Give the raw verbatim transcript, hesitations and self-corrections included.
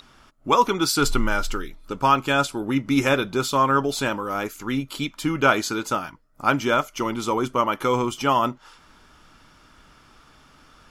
Welcome to System Mastery, the podcast where we behead a dishonorable samurai three keep two dice at a time. I'm Jeff, joined as always by my co-host John.